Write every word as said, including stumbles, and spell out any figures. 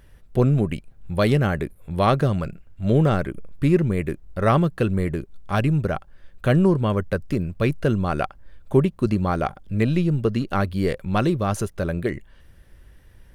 பொன்முடி, வயநாடு, வாகாமன், மூணாறு, பீர்மேடு, ராமக்கல்மேடு, அரிம்ப்ரா, கண்ணூர் மாவட்டத்தின் பைத்தல்மாலா, கொடிக்குதிமாலா, நெல்லியம்பதி ஆகிய மலை வாசஸ்தலங்கள்